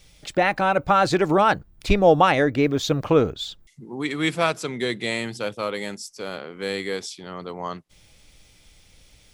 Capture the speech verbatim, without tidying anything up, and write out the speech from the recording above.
Back on a positive run. Timo Meier gave us some clues. We, we've had some good games, I thought, against uh, Vegas, you know, the one